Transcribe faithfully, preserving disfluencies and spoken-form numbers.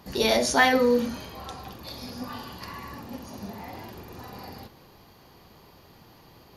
Yes, I will.